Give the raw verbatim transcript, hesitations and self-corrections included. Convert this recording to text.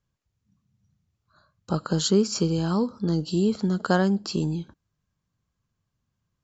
покажи сериал нагиев на карантине